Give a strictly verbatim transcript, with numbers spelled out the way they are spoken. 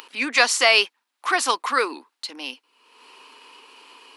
You just say, Crizzle Crew, to me.